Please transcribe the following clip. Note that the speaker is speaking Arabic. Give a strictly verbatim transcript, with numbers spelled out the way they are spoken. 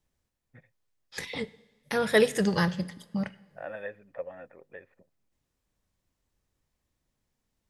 أنا خليك تدوق على فكرة مرة. انا لازم طبعا ادوق، لازم.